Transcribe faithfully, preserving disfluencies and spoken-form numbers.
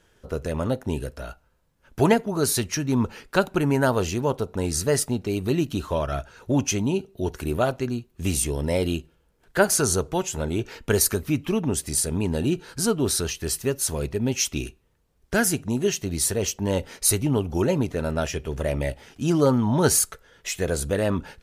Тема на книгата. Понякога се чудим как преминава животът на известните и велики хора, учени, откриватели, визионери, как са започнали, през какви трудности са минали, за да осъществят своите мечти. Тази книга ще ви срещне с един от големите на нашето време – Илън Мъск. Ще разберем